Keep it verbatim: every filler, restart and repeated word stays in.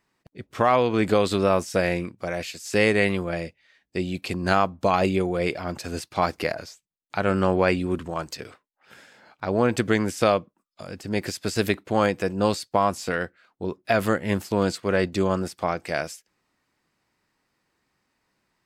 It probably goes without saying, but I should say it anyway, that you cannot buy your way onto this podcast. I don't know why you would want to. I wanted to bring this up uh, to make a specific point that no sponsor will ever influence what I do on this podcast.